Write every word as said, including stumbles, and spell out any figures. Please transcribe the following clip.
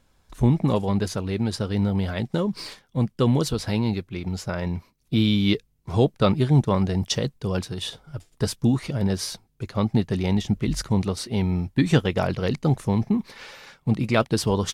gefunden, aber an das Erlebnis erinnere ich mich heute noch. Und da muss was hängen geblieben sein. Ich habe dann irgendwann den Cetto, also das Buch eines bekannten italienischen Pilzkundlers, im Bücherregal der Eltern gefunden. Und ich glaube, das war der